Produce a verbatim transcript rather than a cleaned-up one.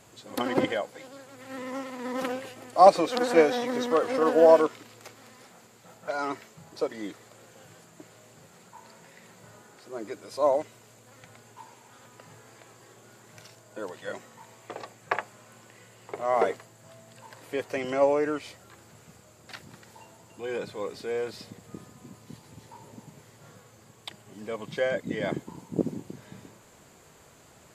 So honey, be healthy. Also, it says you can spray sugar water. Uh, it's up to you. So I can get this off. There we go. Alright, fifteen milliliters. I believe that's what it says. Double check, yeah.